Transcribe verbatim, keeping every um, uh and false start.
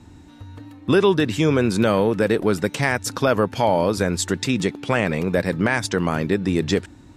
Little did humans know that it was the cat's clever paws and strategic planning that had masterminded the Egyptians.